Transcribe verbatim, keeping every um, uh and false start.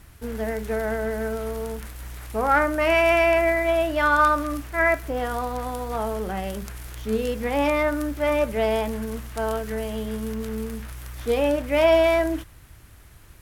The girl, for Miriam her pillow lay, she dreamed a dreadful dream. She dreamed